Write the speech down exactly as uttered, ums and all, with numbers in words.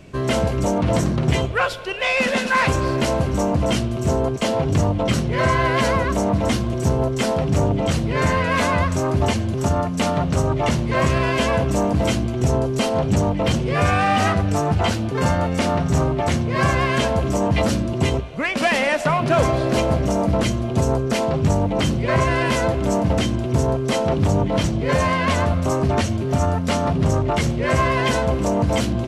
Rusty nail and rice. Yeah. Yeah. Yeah. Yeah. Green grass on toast. Yeah. Yeah. Yeah.